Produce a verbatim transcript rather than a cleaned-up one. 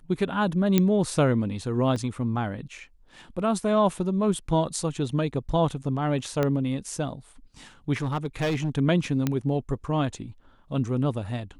We could add many more ceremonies arising from marriage, but as they are for the most part such as make a part of the marriage ceremony itself, we shall have occasion to mention them with more propriety under another head.